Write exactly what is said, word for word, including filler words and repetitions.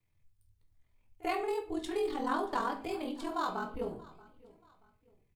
તેમણે પૂંછડી હલાવતા તેને જવાબ આપ્યો.